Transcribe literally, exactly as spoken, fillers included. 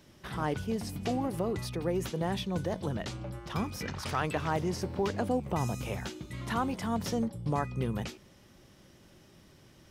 hide his four votes to raise the national debt limit. Thompson's trying to hide his support of Obamacare. Tommy Thompson, Mark Newman.